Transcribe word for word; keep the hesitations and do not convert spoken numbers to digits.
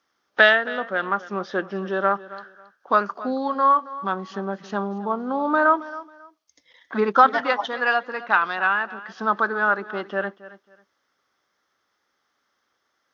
Appello, poi al massimo si aggiungerà qualcuno, ma mi sembra che siamo un buon numero. Vi ricordo di accendere la telecamera, eh, perché sennò poi dobbiamo ripetere.